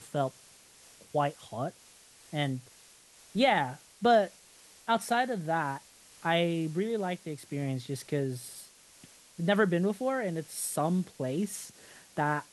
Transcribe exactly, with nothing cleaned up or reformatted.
felt quite hot. And yeah, but outside of that, I really like the experience just because I've never been before, and it's some place that